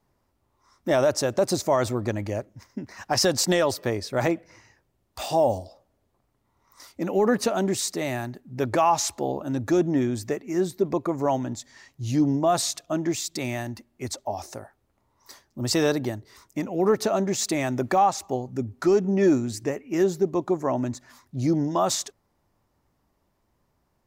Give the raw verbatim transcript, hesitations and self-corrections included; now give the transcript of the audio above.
Yeah, that's it. That's as far as we're going to get. I said snail's pace, right? Paul. In order to understand the gospel and the good news that is the book of Romans, you must understand its author. Let me say that again. In order to understand the gospel, the good news that is the book of Romans, you must